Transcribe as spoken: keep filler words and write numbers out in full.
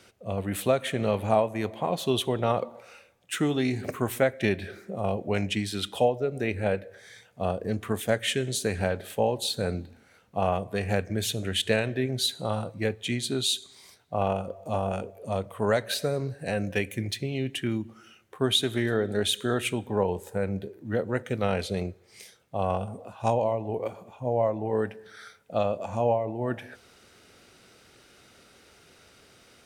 a reflection of how the apostles were not truly perfected uh, when Jesus called them. They had uh, imperfections, they had faults, and uh, they had misunderstandings, uh, yet Jesus uh, uh, uh, corrects them, and they continue to persevere in their spiritual growth and re- recognizing uh, how our Lord, how our Lord, uh, how our Lord